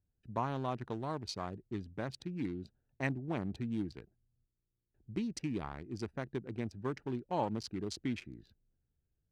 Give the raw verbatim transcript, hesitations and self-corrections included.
biological larvicide is best to use and when to use it. B T I is effective against virtually all mosquito species.